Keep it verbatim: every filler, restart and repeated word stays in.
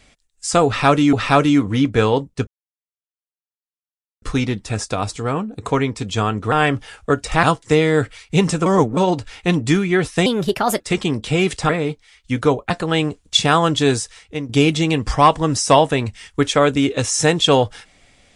So how do you how do you rebuild depleted testosterone? According to John Grime, or tap out there into the world and do your thing. He calls it taking cave time. You go tackling challenges, engaging in problem solving, which are the essential